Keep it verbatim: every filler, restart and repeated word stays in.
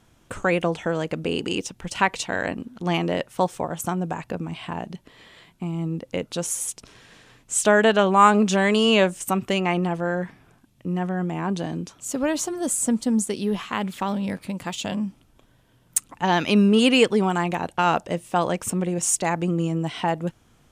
cradled her like a baby to protect her and landed full force on the back of my head. And it just started a long journey of something I never, never imagined. So what are some of the symptoms that you had following your concussion? Um, immediately when I got up, it felt like somebody was stabbing me in the head with